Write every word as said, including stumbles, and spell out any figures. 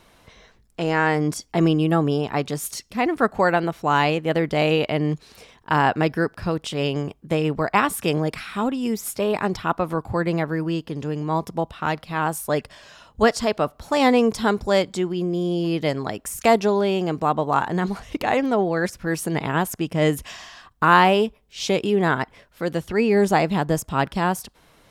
And I mean, you know me, I just kind of record on the fly. The other day in uh, my group coaching, they were asking, like, how do you stay on top of recording every week and doing multiple podcasts? Like, what type of planning template do we need, and like scheduling and blah, blah, blah. And I'm like, I'm the worst person to ask, because I shit you not, for the three years I've had this podcast,